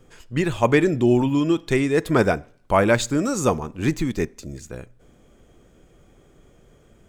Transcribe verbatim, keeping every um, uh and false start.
Bir haberin doğruluğunu teyit etmeden paylaştığınız zaman, retweet ettiğinizde